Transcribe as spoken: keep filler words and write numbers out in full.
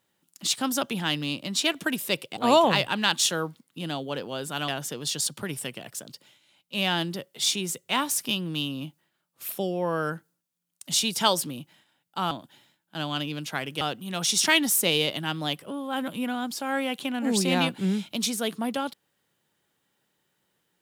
She comes up behind me, and she had a pretty thick, like, oh. I, I'm not sure, you know, what it was. I don't guess it was just a pretty thick accent. And she's asking me for, she tells me, uh, I don't want to even try to get, uh, you know, she's trying to say it, and I'm like, oh, I don't, you know, I'm sorry, I can't understand Ooh, yeah. you. Mm-hmm. And she's like, my daughter.